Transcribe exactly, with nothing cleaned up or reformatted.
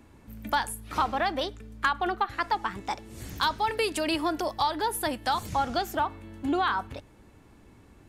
बस खबर बे आपण को हाथ पाहंतारे। आपण भी जोड़ी होंतु अर्गस सहित अर्गस रो नुआ अपरे।